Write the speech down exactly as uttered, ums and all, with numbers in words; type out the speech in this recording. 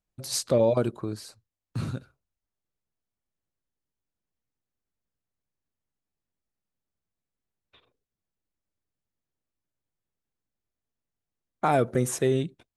históricos. Ah, eu pensei.